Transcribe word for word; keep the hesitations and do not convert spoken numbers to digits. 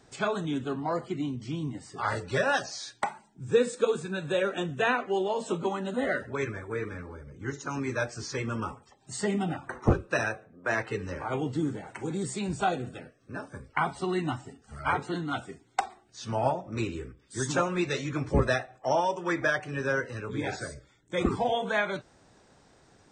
telling you they're marketing geniuses. I guess. This goes into there, and that will also go into there. Wait a minute, wait a minute, wait a minute. You're telling me that's the same amount? The same amount. Put that back in there. I will do that. What do you see inside of there? Nothing. Absolutely nothing. Right. Absolutely nothing. Small, medium. You're Small. telling me that you can pour that all the way back into there, and it'll be yes. the same. They call that a